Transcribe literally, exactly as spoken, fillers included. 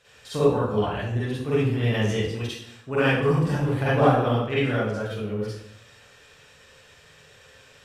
footwork a lot. I think they're just putting him in as is, which when I broke down the guideline on paper, I was actually nervous.